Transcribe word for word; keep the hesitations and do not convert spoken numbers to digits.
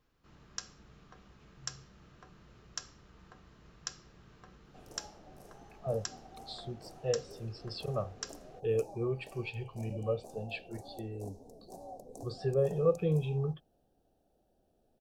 Cara, Suits é sensacional. É, eu, tipo, te recomendo bastante porque você vai. Eu aprendi muito